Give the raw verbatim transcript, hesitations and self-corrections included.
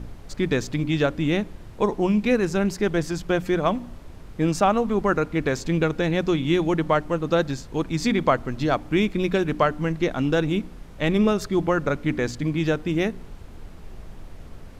उसकी टेस्टिंग की जाती है और उनके रिजल्ट्स के बेसिस पे फिर हम इंसानों के ऊपर ड्रग की टेस्टिंग करते हैं। तो ये वो डिपार्टमेंट होता है जिस और इसी डिपार्टमेंट जी हाँ प्री क्लिनिकल डिपार्टमेंट के अंदर ही एनिमल्स के ऊपर ड्रग की टेस्टिंग की जाती है।